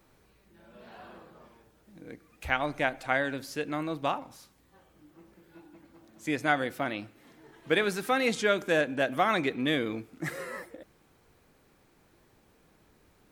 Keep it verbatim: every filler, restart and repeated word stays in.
No. The cows got tired of sitting on those bottles. See, it's not very funny. But it was the funniest joke that, that Vonnegut knew.